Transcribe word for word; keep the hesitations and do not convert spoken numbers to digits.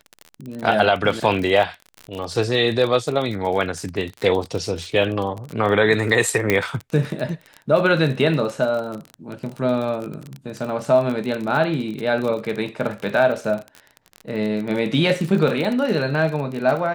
a, a Ya, la ya. profundidad. No sé si te pasa lo mismo. Bueno, si te, te gusta surfear, no, no creo que tengas ese miedo. No, pero te entiendo, o sea, por ejemplo, el semana pasado me metí al mar y es algo que tenéis que respetar, o sea, eh, me metí así, fui corriendo y de la nada como que el agua